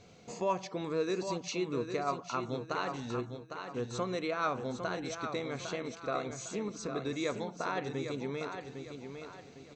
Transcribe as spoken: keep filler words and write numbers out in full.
forte como verdadeiro sentido, que é a, a vontade de Tzoneriá, a vontade dos que temem Hashem, que está em cima da sabedoria, a vontade do entendimento.